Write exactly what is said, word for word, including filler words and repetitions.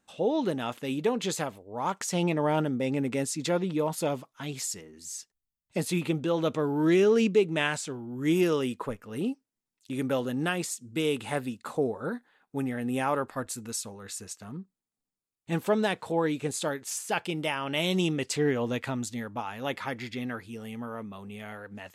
cold enough that you don't just have rocks hanging around and banging against each other, you also have ices. And so you can build up a really big mass really quickly. You can build a nice, big, heavy core when you're in the outer parts of the solar system. And from that core, you can start sucking down any material that comes nearby, like hydrogen or helium or ammonia or methane